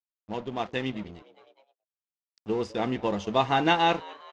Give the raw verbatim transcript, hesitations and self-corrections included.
ما دو مرتبه میبینیم درسته هم میپاراشو و هنر